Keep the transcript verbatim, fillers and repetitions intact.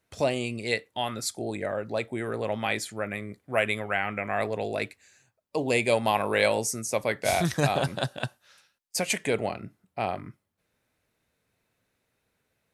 playing it on the schoolyard like we were little mice running, riding around on our little like Lego monorails and stuff like that. Um, such a good one. Um,